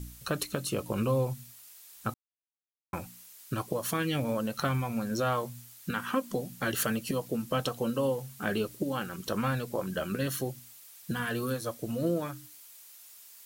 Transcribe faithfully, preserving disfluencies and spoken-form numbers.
katikati ya kondoo na, na kuwafanya waone kama mwenzao, na hapo alifanikiwa kumpata kondoo aliyekuwa anamtamani kwa muda mrefu na aliweza kumuua